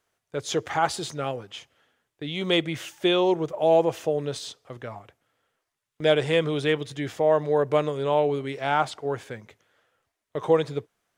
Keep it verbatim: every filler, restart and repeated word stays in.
that surpasses knowledge, that you may be filled with all the fullness of God. And that of him who is able to do far more abundantly than all that we ask or think, according to the